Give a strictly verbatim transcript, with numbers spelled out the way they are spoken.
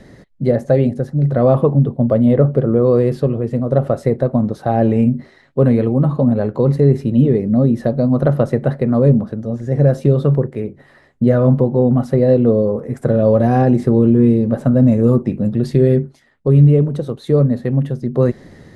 Ya está bien, estás en el trabajo con tus compañeros, pero luego de eso los ves en otra faceta cuando salen. Bueno, y algunos con el alcohol se desinhiben, ¿no? Y sacan otras facetas que no vemos. Entonces es gracioso porque ya va un poco más allá de lo extralaboral y se vuelve bastante anecdótico. Inclusive hoy en día hay muchas opciones, hay muchos tipos de